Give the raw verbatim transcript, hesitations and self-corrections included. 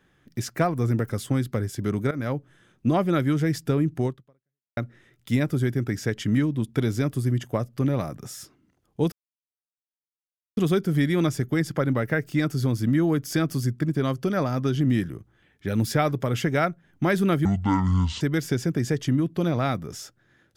Escala das embarcações para receber o granel, nove navios já estão em porto para carregar quinhentos e oitenta e sete mil dos trezentos e vinte e quatro toneladas. Outros oito viriam na sequência para embarcar quinhentos e onze mil oitocentos e trinta e nove toneladas de milho. Já anunciado para chegar, mais um navio deve receber sessenta e sete mil toneladas.